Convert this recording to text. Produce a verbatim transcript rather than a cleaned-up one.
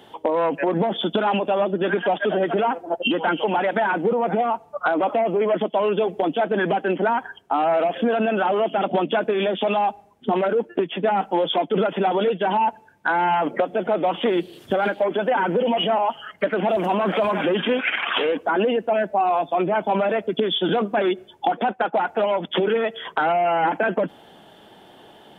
पूर्व सूचना मुताबक जो प्रस्तुत होता मारे आगुरी गत दुई वर्ष तलू जो पंचायत निर्वाचन था रश्मि रंजन राउत तार पंचायत इलेक्शन समय किछिटा शत्रुता थिला बोली जहाँ प्रत्यक्षदर्शी से कहते आगुरी केत थर धमक चमक देती काली जो संध्या समय किसी सुजोग पाई हठात आक्रमण छुरी आटाक